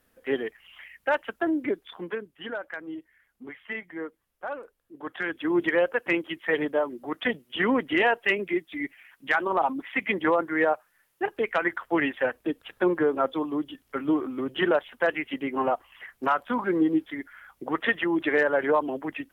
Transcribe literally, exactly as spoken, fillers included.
Tere. Ta chatang chundan dila kani mixig ta gutre jiu jira ta tenki cherida gutre jiu jia tenki janala mixig joandria na te kali khpurisa te chatang nga zo luji luji la stati ti dingla na zu ni ni gutre jiu jira la riwa mambuji